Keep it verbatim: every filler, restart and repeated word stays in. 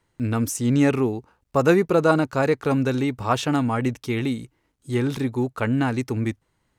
ನಮ್ ಸೀನಿಯರ್ರು ಪದವಿಪ್ರದಾನ ಕಾರ್ಯಕ್ರಮ್ದಲ್ಲಿ ಭಾಷಣ ಮಾಡಿದ್ಕೇಳಿ ಎಲ್ರಿಗೂ ಕಣ್ಣಾಲಿ ತುಂಬಿತ್ತು.